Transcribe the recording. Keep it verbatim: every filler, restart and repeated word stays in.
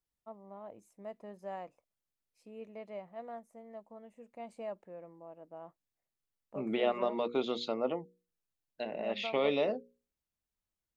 Allah İsmet Özel. Şiirleri hemen seninle konuşurken şey yapıyorum bu arada. Bir yandan Bakıyorum. bakıyorsun sanırım. Bir Ee, yandan şöyle bakıyorum.